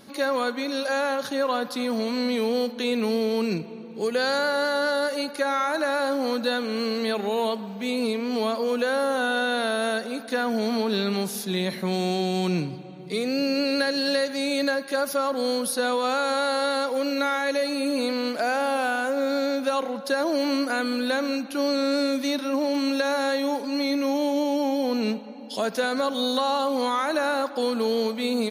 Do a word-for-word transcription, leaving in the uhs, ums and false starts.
وبالآخرة هم يوقنون أولئك على هدى من ربهم وأولئك هم المفلحون إن الذين كفروا سواء عليهم أنذرتهم أم لم تنذرهم لا يؤمنون ختم الله على قلوبهم